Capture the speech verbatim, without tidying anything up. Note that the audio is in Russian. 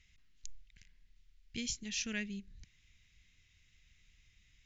песня шурави